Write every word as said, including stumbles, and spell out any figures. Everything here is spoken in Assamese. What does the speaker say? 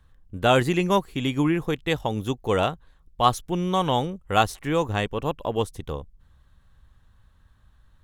দাৰ্জিলিঙক শিলিগুৰিৰ সৈতে সংযোগ কৰা পঁচপন্ন নং ৰাষ্ট্ৰীয় ঘাইপথত অৱস্থিত।